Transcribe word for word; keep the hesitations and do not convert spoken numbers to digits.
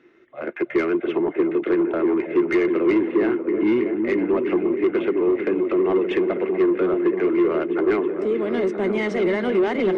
Efectivamente, somos ciento treinta municipios y provincias y en nuestro municipio se produce en torno al ochenta por ciento del aceite de oliva español. Sí, bueno, España es el gran olivar y la